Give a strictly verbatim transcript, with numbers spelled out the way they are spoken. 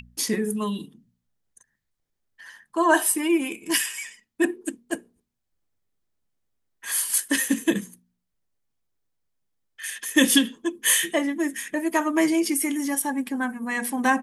X não. Como assim? É tipo isso. Eu ficava, mas gente, se eles já sabem que o navio vai afundar,